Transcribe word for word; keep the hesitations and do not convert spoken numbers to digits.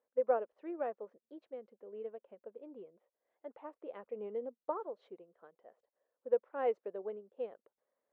They brought up three rifles, and each man took the lead of a camp of Indians, and passed the afternoon in a bottle-shooting contest, with a prize for the winning camp.